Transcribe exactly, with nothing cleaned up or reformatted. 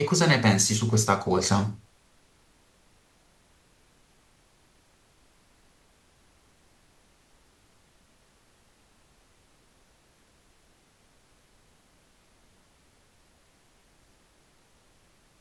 E cosa ne pensi su questa cosa?